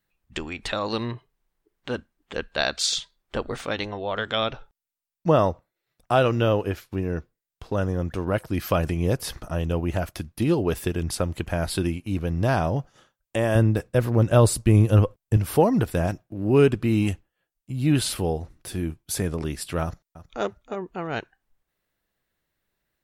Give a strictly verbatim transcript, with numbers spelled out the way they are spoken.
Do we tell them that, that that's, that we're fighting a water god? Well, I don't know if we're planning on directly fighting it. I know we have to deal with it in some capacity even now, and everyone else being informed of that would be useful, to say the least, Drop. Uh, all right.